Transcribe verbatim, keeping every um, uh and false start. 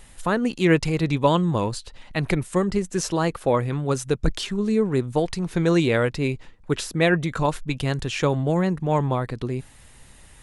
finally irritated Ivan most and confirmed his dislike for him was the peculiar, revolting familiarity which Smerdukov began to show more and more markedly.